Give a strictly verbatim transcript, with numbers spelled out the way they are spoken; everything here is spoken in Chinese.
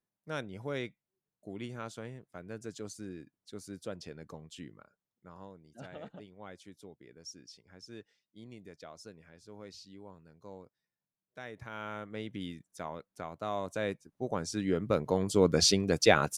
那你会鼓励他说，反正这就是就是赚钱的工具嘛，然后你再另外去做别的事情，还是以你的角色，你还是会希望能够带他 maybe 找找到在不管是原本工作的新的价值，